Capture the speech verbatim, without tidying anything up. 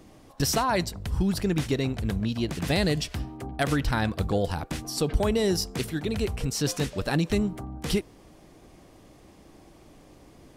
decides who's going to be getting an immediate advantage every time a goal happens. So point is, if you're going to get consistent with anything, get